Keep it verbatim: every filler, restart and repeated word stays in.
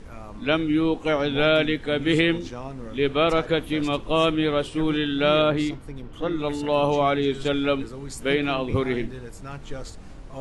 لم يوقع ذلك بهم لبركة مقام رسول الله صلى الله عليه وسلم بين أظهرهم.